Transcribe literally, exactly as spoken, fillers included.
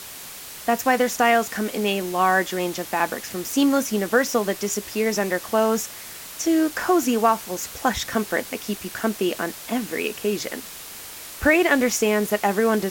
That's why their styles come in a large range of fabrics, from seamless universal that disappears under clothes, to cozy waffles plush comfort that keep you comfy on every occasion. Parade understands that everyone